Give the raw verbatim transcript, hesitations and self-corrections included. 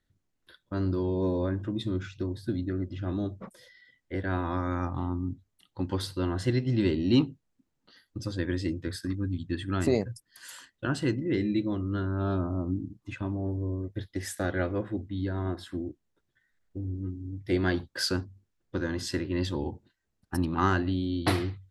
quando all'improvviso mi è uscito questo video che diciamo era um, composto da una serie di livelli, non so se hai presente questo tipo di video Sì, sicuramente, c'è una serie di livelli con, eh, diciamo, per testare la tua fobia su un tema X, potevano essere, che ne so, animali,